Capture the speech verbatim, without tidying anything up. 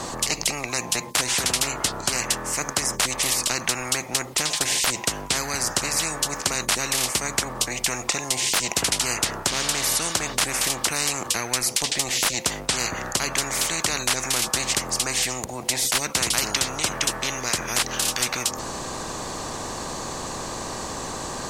acting like they question me. Yeah, fuck these bitches, I don't make no time for shit. I was busy with my darling, fuck you bitch, don't tell me shit. Yeah, mommy saw me griefing, crying, I was popping shit. Yeah, I don't flirt, I love my bitch, smashing good is what I do. I don't need to in my heart, I got